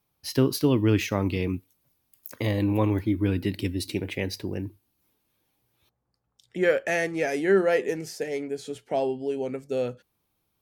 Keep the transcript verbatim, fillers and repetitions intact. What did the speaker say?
still still a really strong game, and one where he really did give his team a chance to win. Yeah, and yeah, you're right in saying this was probably one of the